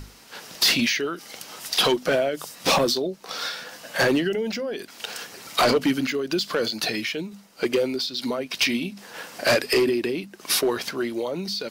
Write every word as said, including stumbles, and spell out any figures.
t-shirt, tote bag, puzzle, and you're going to enjoy it. I hope you've enjoyed this presentation. Again, this is Mike G at eight eight eight, four three one, seven